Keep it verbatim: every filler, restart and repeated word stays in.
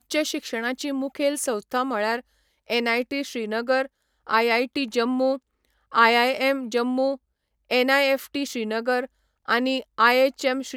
उच्च शिक्षणाची मुखेल संस्था म्हळ्यार NIT Srinagar, IIT Jammu, IIM Jammu, NIFT Srinagar आनी आयएचएम